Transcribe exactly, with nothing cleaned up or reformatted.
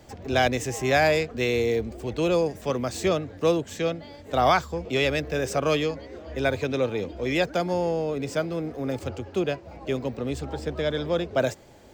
las necesidades de futuro, formación, producción, trabajo y obviamente desarrollo en la región de Los Ríos. Hoy día estamos iniciando un, una infraestructura que es un compromiso del presidente Gabriel Boric para